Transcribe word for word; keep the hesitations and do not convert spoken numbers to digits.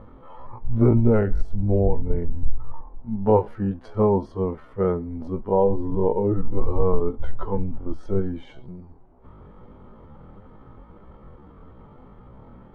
The next morning, Buffy tells her friends about the overheard conversation.